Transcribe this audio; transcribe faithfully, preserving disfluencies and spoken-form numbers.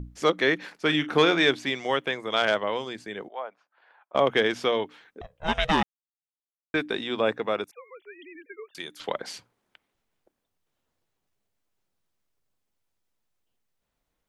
It's okay. So you clearly have seen more things than I have. I've only seen it once. Okay, so what is it that you like about it so much that you needed to go see it twice?